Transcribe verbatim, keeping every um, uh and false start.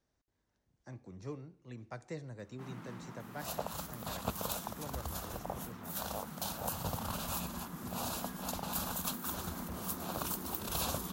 En conjunt, l'impacte és negatiu d'intensitat baixa, encara que compatible amb les mesures proposades.